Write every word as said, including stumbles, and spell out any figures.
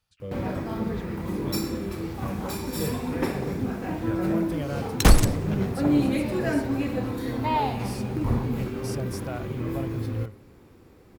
So, yeah. One thing I'd add to this is the sense that, you know, when it comes to